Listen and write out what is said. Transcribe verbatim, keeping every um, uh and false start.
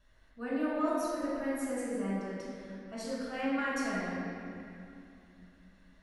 When your waltz with the princess is ended, I shall claim my turn.